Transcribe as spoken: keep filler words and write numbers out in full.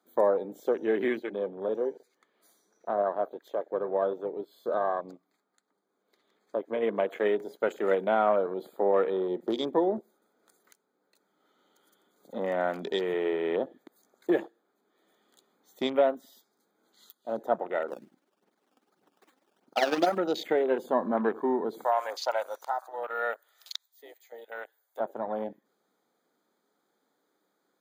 for insert your username later. I'll have to check what it was. It was, um, like many of my trades, especially right now, it was for a breeding pool and a yeah, steam vents and a temple garden. I remember this trade. I just don't remember who it was from. They sent it the top loader, safe trader, definitely.